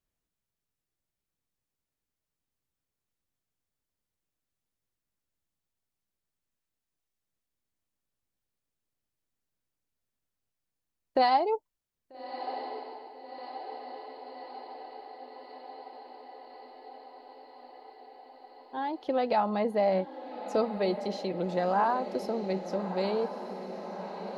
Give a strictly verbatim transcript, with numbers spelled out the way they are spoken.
Sério? Ai, que legal, mas é sorvete estilo gelato, sorvete, sorvete.